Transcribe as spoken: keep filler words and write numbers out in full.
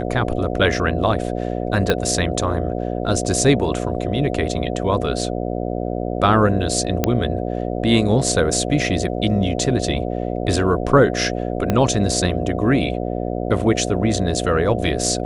a capital of pleasure in life, and at the same time, as disabled from communicating it to others. Barrenness in women, being also a species of inutility, is a reproach, but not in the same degree, of which the reason is very obvious,